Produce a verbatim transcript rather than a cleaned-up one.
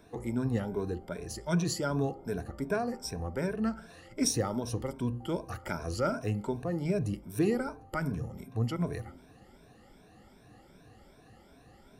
in ogni angolo del paese. Oggi siamo nella capitale, siamo a Berna e siamo soprattutto a casa e in compagnia di Vera Pagnoni. Buongiorno Vera.